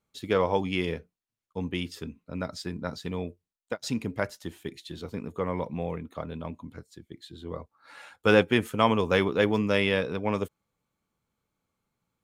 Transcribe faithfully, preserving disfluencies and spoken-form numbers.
to go a whole year unbeaten, and that's in that's in all that's in competitive fixtures. I think they've gone a lot more in kind of non-competitive fixtures as well. But they've been phenomenal. They they won the uh, one of the